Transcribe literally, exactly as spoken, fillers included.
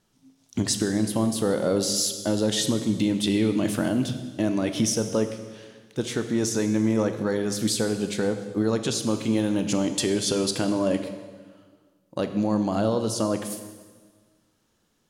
experience once where I was I was actually smoking D M T with my friend, and like he said like the trippiest thing to me like right as we started to trip. We were like just smoking it in a joint too, so it was kind of like like more mild. It's not like